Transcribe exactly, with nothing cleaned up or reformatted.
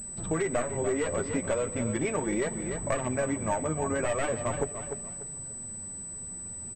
थोड़ी डाउन हो गई है और इसकी कलर थीम ग्रीन हो गई है और हमने अभी नॉर्मल मोड में डाला है। इसमें आपको